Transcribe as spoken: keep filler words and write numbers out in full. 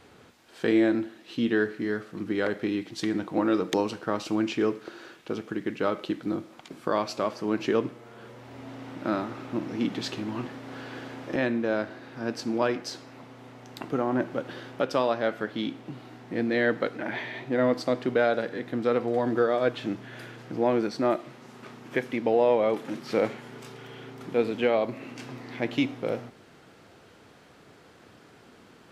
fan heater here from V I P. You can see in the corner that blows across the windshield. Does a pretty good job keeping the frost off the windshield. Uh, oh, the heat just came on. And uh, I had some lights put on it, but that's all I have for heat in there. But uh, you know, it's not too bad. It comes out of a warm garage, and as long as it's not fifty below out, it's uh, it does a job. I keep uh,